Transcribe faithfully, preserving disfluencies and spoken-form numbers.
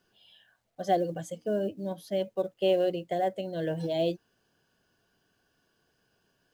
O sea, lo que pasa es que hoy no sé por qué ahorita la tecnología